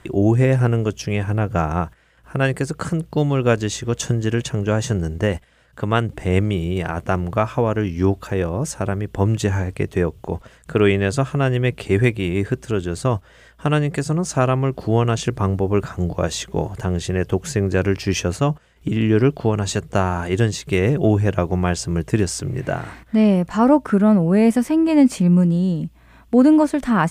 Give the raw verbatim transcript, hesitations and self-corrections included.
오해하는 것 중에 하나가 하나님께서 큰 꿈을 가지시고 천지를 창조하셨는데 그만 뱀이 아담과 하와를 유혹하여 사람이 범죄하게 되었고 그로 인해서 하나님의 계획이 흐트러져서 하나님께서는 사람을 구원하실 방법을 강구하시고 당신의 독생자를 주셔서 인류를 구원하셨다. 이런 식의 오해라고 말씀을 드렸습니다. 네, 바로 그런 오해에서 생기는 질문이 모든 것을 다